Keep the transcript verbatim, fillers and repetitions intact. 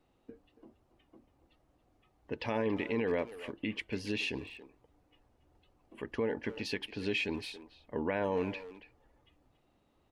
The timed interrupt for each position, for two hundred fifty-six positions around